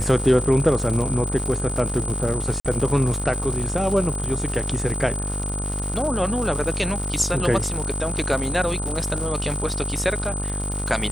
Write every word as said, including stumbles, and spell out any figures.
Eso te iba a preguntar, o sea, no, no te cuesta tanto encontrar, o sea, si te antojan unos tacos y dices, ah, bueno, pues yo sé que aquí cerca hay. No, no, no, la verdad que no. Quizás okay. Lo máximo que tengo que caminar hoy con esta nueva que han puesto aquí cerca, caminar